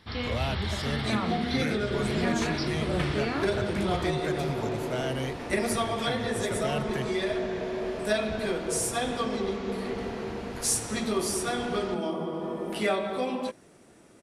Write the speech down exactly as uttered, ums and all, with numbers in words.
Trovate, serve un tentativo di fare et nous avons donné des exemples hier tels que Saint Dominique, plutôt Saint Benoît, qui a contribué